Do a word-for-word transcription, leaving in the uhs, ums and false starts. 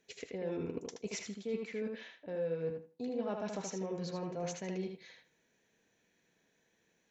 euh, expliquer que euh, il n'y aura pas forcément besoin d'installer